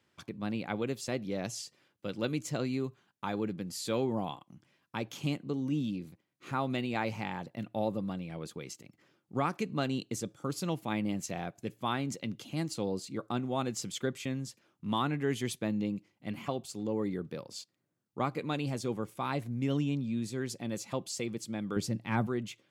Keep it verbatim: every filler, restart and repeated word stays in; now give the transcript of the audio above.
pocket money, I would have said yes. But let me tell you, I would have been so wrong. I can't believe how many I had and all the money I was wasting. Rocket Money is a personal finance app that finds and cancels your unwanted subscriptions, monitors your spending, and helps lower your bills. Rocket Money has over five million users and has helped save its members an average